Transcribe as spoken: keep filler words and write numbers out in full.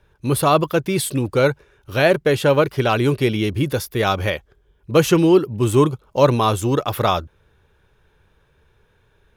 مسابقتی سنوکر غیر پیشہ ور کھلاڑیوں کے لیے بھی دستیاب ہے، بشمول بزرگ اور معذور افراد۔